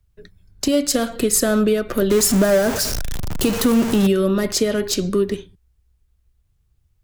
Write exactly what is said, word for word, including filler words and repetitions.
Tye cok ki Sambia Police Barracks ki tung i yo macito Chibudi.